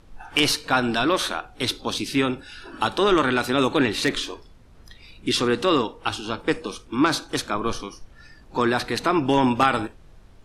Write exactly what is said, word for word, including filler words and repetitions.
escandalosa exposición a todo lo relacionado con el sexo y sobre todo a sus aspectos más escabrosos, con las que están bombardeando